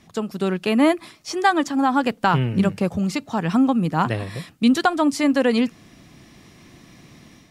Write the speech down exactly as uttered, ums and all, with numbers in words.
점 구도를 깨는 신당을 창당하겠다 음. 이렇게 공식화를 한 겁니다. 네. 민주당 정치인들은 일